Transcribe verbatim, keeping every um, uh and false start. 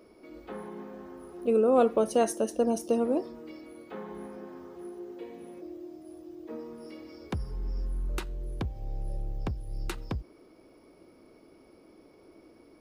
এগুলো অল্প আছে আস্তে আস্তে ভাজতে হবে।